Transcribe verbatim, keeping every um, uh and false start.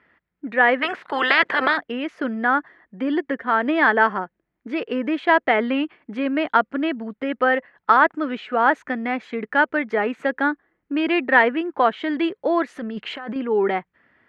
Driving स्कूलै थमां एह् सुनना दिल दुखाने आह्‌ला हा जे एह्दे शा पैह्लें जे में अपने बूते पर आत्मविश्वास कन्नै शिड़का पर जाई सकां, मेरे ड्राइविंग कौशल दी होर समीक्षा दी लोड़ ऐ।